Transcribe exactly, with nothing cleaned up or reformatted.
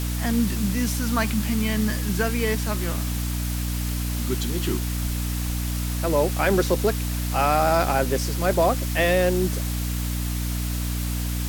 And this is my companion, Xavier Saviola. Good to meet you. Hello, I'm Bristlefic. Uh, uh, this is my bog, and